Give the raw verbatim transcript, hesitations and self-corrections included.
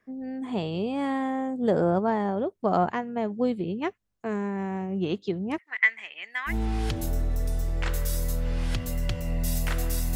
Ừm, hãy à, lựa vào lúc vợ anh mà vui vẻ nhất, à, dễ chịu nhất mà anh hãy nói.